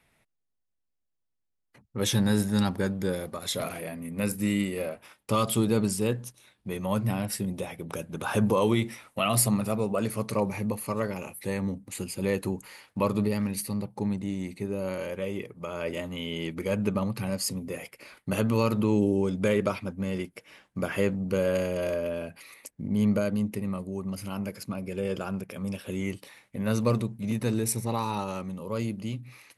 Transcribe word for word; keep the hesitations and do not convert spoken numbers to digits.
باشا الناس دي انا بجد بعشقها، يعني الناس دي آه، طه دسوقي ده بالذات بيموتني على نفسي من الضحك، بجد بحبه قوي. وانا اصلا متابعه بقالي فتره وبحب اتفرج على افلامه ومسلسلاته. برضه بيعمل ستاند اب كوميدي كده رايق بقى، يعني بجد بموت على نفسي من الضحك. بحب برضه الباقي بقى احمد مالك. بحب آه، مين بقى، مين تاني موجود؟ مثلا عندك اسماء جلال، عندك امينه خليل. الناس برضه الجديده اللي لسه طالعه من قريب دي